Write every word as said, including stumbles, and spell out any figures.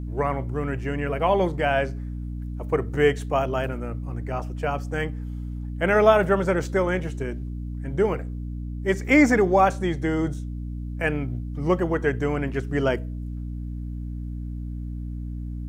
Ronald Bruner Junior, like all those guys, I put a big spotlight on the on the Gospel Chops thing. And there are a lot of drummers that are still interested in doing it. It's easy to watch these dudes and look at what they're doing and just be like,